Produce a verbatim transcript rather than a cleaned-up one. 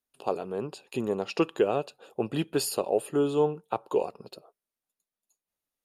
Parlament ging er nach Stuttgart und blieb bis zur Auflösung Abgeordneter.